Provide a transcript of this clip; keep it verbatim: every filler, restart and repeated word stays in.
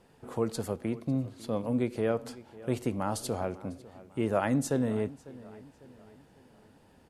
Alkohol zu verbieten, sondern umgekehrt richtig Maß zu halten. Jeder Einzelne,